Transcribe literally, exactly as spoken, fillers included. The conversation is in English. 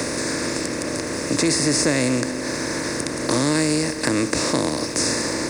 And Jesus is saying, I am part